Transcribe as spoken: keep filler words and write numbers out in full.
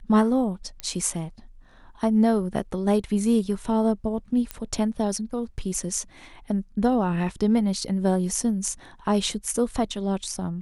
"My lord," she said, "I know that the late vizier your father bought me for ten thousand gold pieces, and though I have diminished in value since, I should still fetch a large sum.